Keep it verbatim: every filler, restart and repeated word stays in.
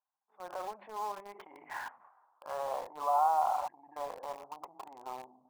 Foi da onde eu vim aqui. É, e lá a comida é muito incrível.